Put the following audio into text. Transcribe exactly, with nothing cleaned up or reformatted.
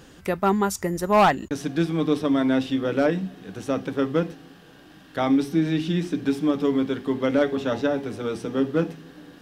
ገባም አስገንዝበዋል። ስድስት መቶ ሰማንያ ሺህ በላይ የተሳተፈበት ከ አምስት ሺህ ስድስት መቶ ሜትር ኩብ በላይ ቆሻሻ የተሰበሰበበት